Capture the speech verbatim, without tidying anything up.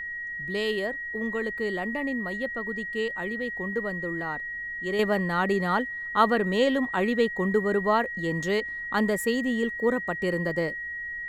Player உங்களுக்கு லண்டனின் மையப்பகுதிக்கே அழிவைக் கொண்டு வந்துள்ளார், இறைவன் நாடினால் அவர் மேலும் அழிவைக் கொண்டுவருவார் என்று அந்த செய்தியில் கூறப்பட்டிருந்தது.